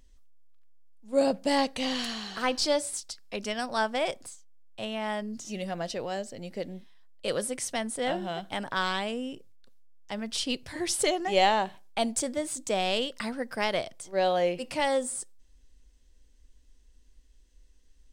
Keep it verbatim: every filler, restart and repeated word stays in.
Rebecca. I just, I didn't love it. And you knew how much it was and you couldn't? It was expensive. Uh-huh. And I, I'm a cheap person. Yeah. And to this day, I regret it. Really? Because